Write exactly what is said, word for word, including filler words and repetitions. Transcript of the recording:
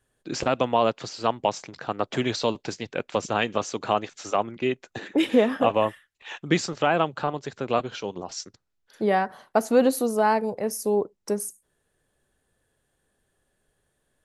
selber mal etwas zusammenbasteln kann. Natürlich sollte es nicht etwas sein, was so gar nicht zusammengeht, Ja. aber ein bisschen Freiraum kann man sich da, glaube ich, schon lassen. Ja, was würdest du sagen, ist so das